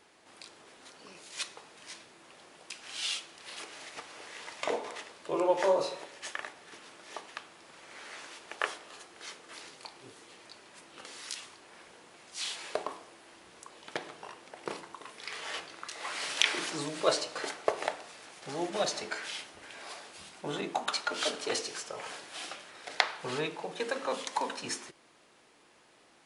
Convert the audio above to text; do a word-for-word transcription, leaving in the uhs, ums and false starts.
Тоже попалась. Зубастик. Зубастик. Уже и когти как когтястик стал. Уже и когти-то как когтистый.